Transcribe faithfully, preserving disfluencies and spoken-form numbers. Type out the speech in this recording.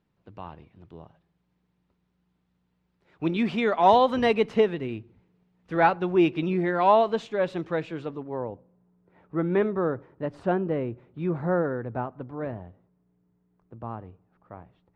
the body and the blood. When you hear all the negativity throughout the week and you hear all the stress and pressures of the world, remember that Sunday you heard about the bread, the body of Christ.